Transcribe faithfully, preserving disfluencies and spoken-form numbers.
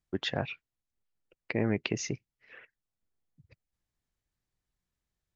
escuchar. Créeme que sí.